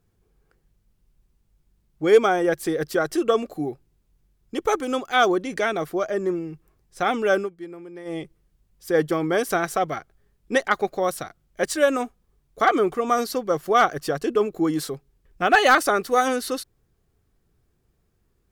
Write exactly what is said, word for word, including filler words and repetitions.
Wei ma yɛte atuatedɔm kuo. Nipa binom a wodi Ghanafoɔ anim saa mmerɛ no binom ne Sir John Mensah Saba ne Akokɔɔsa. Akyire no, Kwame Nkrumah nso bɛfoaa atuatedɔm kuo yi so. Nana Yaa Asantewa nso